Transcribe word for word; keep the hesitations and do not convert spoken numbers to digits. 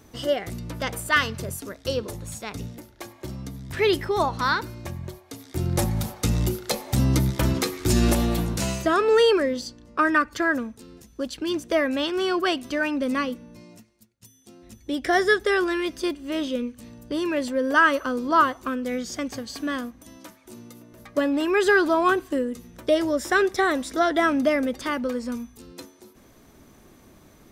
hair that scientists were able to study. Pretty cool, huh? Some lemurs are nocturnal, which means they're mainly awake during the night. Because of their limited vision, lemurs rely a lot on their sense of smell. When lemurs are low on food, they will sometimes slow down their metabolism.